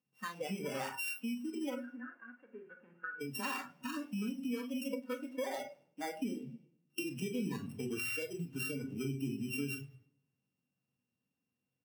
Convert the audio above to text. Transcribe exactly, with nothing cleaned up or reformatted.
And anyway, you should be able to not actively looking for a job. I might be open to get a perfect fit. Like you. If given now over seventy percent of LinkedIn users